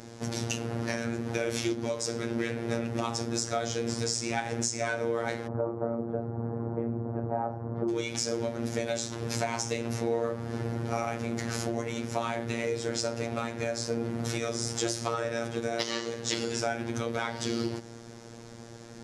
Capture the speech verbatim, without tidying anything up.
And a few books have been written and lots of discussions to see in Seattle where I come from. Just in the past two weeks, a woman finished fasting for, uh, I think, forty-five days or something like this, and feels just fine after that. She decided to go back to